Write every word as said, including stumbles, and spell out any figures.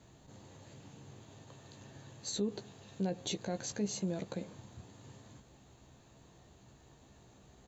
суд над чикагской семеркой